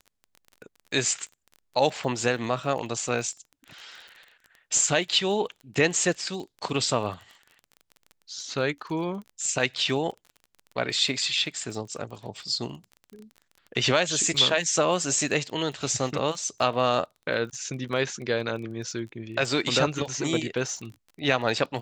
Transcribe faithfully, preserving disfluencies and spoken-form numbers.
ist auch vom selben Macher und das heißt Saikyo Densetsu Kurosawa. Psycho. Saikyo. Warte, ich schick's, ich schick's dir sonst einfach auf Zoom. Ich weiß, es Schick sieht mal. scheiße aus, es sieht echt uninteressant aus, aber Ja, das sind die meisten geilen Animes irgendwie. also Und ich dann habe sind noch es immer die nie, besten. ja Mann, ich habe noch